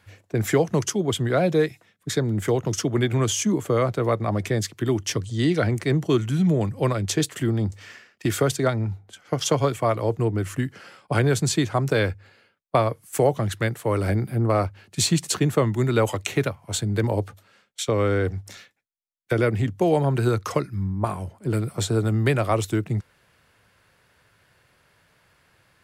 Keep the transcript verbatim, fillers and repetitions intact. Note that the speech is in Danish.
Den fjortende oktober, som jo er i dag, for eksempel den fjortende oktober nitten syvogfyrre, der var den amerikanske pilot Chuck Yeager, han gennembrød lydmuren under en testflyvning. Det er første gang så høj fart at opnå med et fly, og han er sådan set ham, der var foregangsmand for, eller han, han var det sidste trin, før man begyndte at lave raketter og sende dem op. Så øh, der er lavet en hel bog om ham, der hedder Kold Marv, eller, og så hedder den Mænd af ret og støbning.